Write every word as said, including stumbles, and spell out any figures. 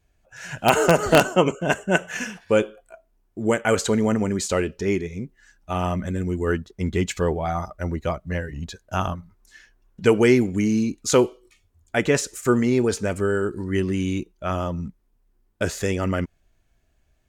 um, but when I was twenty-one when we started dating, um, and then we were engaged for a while and we got married. Um, the way we, so I guess for me, it was never really um, a thing on my